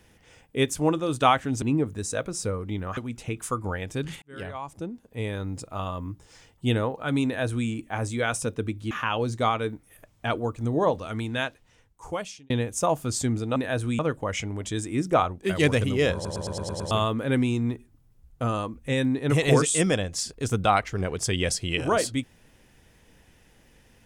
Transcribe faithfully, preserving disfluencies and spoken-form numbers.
It's one of those doctrines of this episode, you know, that we take for granted very yeah. often. And, um, you know, I mean, as we, as you asked at the beginning, how is God in, at work in the world? I mean, that question in itself assumes another, as we, other question, which is, is God at yeah, work that in he the is. World? Um, and I mean, um, and, and of His course, immanence is the doctrine that would say, yes, he is. Right. Be-